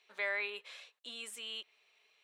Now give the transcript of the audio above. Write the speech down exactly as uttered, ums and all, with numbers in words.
very easy.